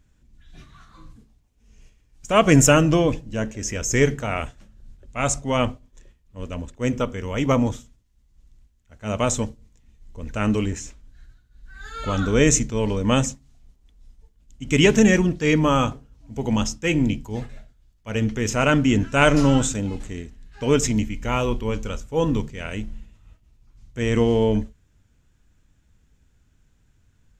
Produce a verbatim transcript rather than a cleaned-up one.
Estaba pensando, ya que se acerca Pascua, no nos damos cuenta, pero ahí vamos, a cada paso, contándoles cuándo es y todo lo demás. Y quería tener un tema un poco más técnico para empezar a ambientarnos en lo que todo el significado, todo el trasfondo que hay, pero